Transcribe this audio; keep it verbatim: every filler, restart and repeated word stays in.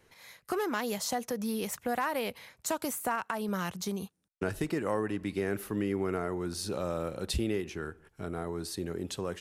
Come mai ha scelto di esplorare ciò che sta ai margini? I think it already began for me when I was uh, a teenager and I was, you know, intellectually